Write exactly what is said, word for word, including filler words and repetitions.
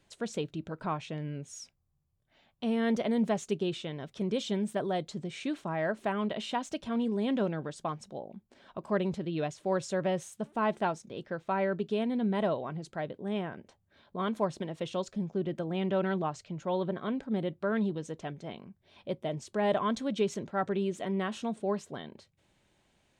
for safety precautions. And an investigation of conditions that led to the Shoe Fire found a Shasta County landowner responsible. According to the U S Forest Service, the five thousand acre fire began in a meadow on his private land. Law enforcement officials concluded the landowner lost control of an unpermitted burn he was attempting. It then spread onto adjacent properties and national forest land.